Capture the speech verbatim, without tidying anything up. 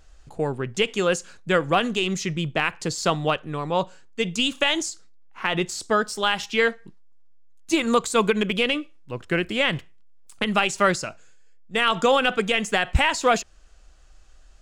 core ridiculous. Their run game should be back to somewhat normal. The defense had its spurts last year. Didn't look so good in the beginning, looked good at the end, and vice versa. Now, going up against that pass rush,